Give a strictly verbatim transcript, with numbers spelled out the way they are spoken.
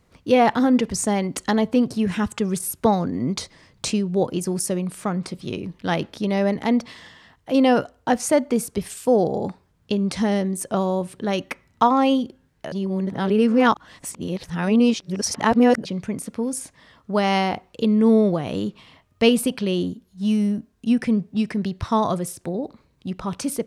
Yeah, one hundred percent. And I think you have to respond to what is also in front of you. Like, you know, and, and, you know, I've said this before in terms of like, I, principles, where in Norway, basically you, you can, you can be part of a sport, you participate